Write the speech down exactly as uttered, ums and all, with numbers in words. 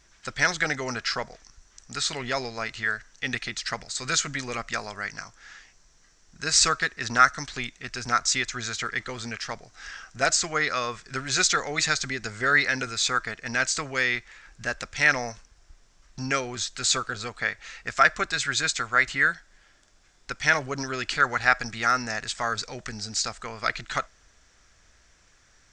the panel's going to go into trouble. This little yellow light here indicates trouble. So this would be lit up yellow right now. This circuit is not complete. It does not see its resistor. It goes into trouble. That's the way of, the resistor always has to be at the very end of the circuit, and that's the way that the panel knows the circuit is okay. If I put this resistor right here, the panel wouldn't really care what happened beyond that as far as opens and stuff go. If I could cut